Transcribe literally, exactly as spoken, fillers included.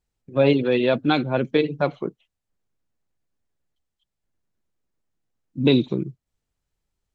वही वही अपना घर पे ही सब कुछ। बिल्कुल।